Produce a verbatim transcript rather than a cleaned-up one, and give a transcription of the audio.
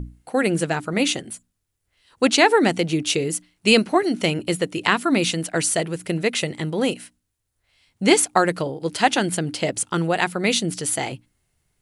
recordings of affirmations. Whichever method you choose, the important thing is that the affirmations are said with conviction and belief. This article will touch on some tips on what affirmations to say,